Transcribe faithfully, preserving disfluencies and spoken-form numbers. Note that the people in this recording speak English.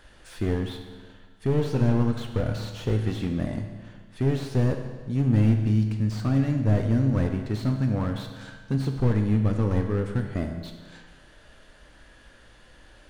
Fears, fears that I will express, chafe as you may. Fears that you may be consigning that young lady to something worse than supporting you by the labor of her hands.